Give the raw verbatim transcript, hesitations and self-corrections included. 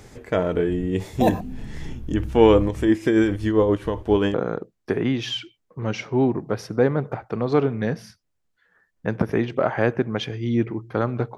Cara, e, e pô, não sei se você viu a última polêmica. تعيش مشهور بس دايما تحت نظر الناس، انت تعيش بقى حياة المشاهير والكلام ده